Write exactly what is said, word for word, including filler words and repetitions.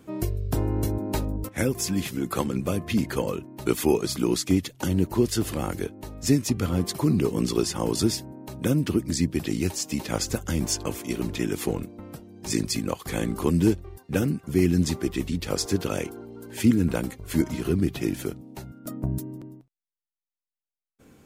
Herzlich willkommen bei P-Call. Bevor es losgeht, eine kurze Frage. Sind Sie bereits Kunde unseres Hauses? Dann drücken Sie bitte jetzt die Taste eins auf Ihrem Telefon. Sind Sie noch kein Kunde? Dann wählen Sie bitte die Taste drei. Vielen Dank für Ihre Mithilfe.